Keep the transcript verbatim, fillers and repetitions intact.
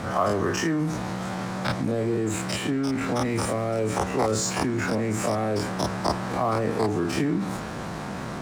pi over two, negative two twenty-five plus two twenty-five pi over two.